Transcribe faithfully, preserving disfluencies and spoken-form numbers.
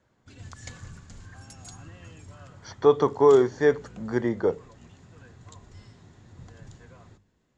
что такое эффект грига?